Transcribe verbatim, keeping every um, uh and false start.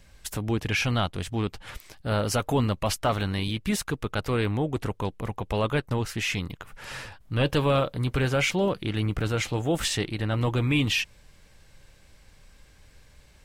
будет решена, то есть будут э, законно поставленные епископы, которые могут рукополагать новых священников. Но этого не произошло, или не произошло вовсе, или намного меньше.